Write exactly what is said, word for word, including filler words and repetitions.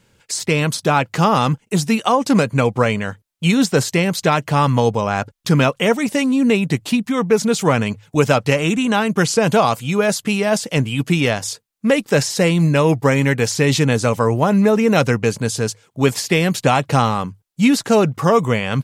Stamps dot com is the ultimate no-brainer. Use the Stamps dot com mobile app to mail everything you need to keep your business running with up to eighty-nine percent off U S P S and U P S. Make the same no-brainer decision as over one million other businesses with Stamps dot com. Use code PROGRAM